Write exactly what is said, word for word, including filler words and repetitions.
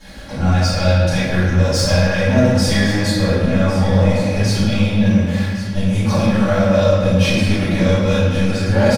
Nice, I had to take her to that Saturday. Nothing serious, but you know, we'll hit some meat and, and he cleaned her right up and she's good to go. But it was a grass